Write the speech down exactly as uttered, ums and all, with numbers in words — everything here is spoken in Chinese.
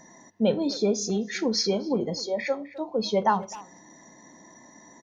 每位学习数学、物理的学生都会学到